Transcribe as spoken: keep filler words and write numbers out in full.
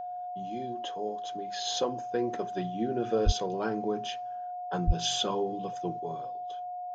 You taught me something of the universal language and the soul of the world.